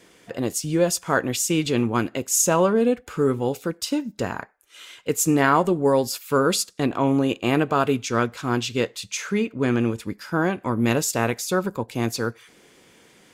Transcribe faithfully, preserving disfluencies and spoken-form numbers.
and its U S partner Seagen won accelerated approval for Tivdak. It's now the world's first and only antibody-drug conjugate to treat women with recurrent or metastatic cervical cancer